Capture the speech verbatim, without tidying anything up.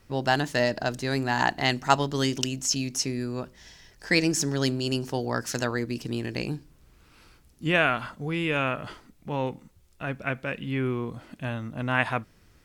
benefit of doing that, and probably leads you to creating some really meaningful work for the Ruby community. Yeah, we, uh, well, I, I bet you and, and I have